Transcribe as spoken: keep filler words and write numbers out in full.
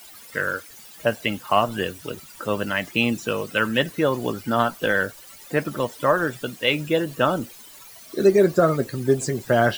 after testing positive with COVID nineteen. So their midfield was not their typical starters, but they get it done. Yeah, they get it done in a convincing fashion.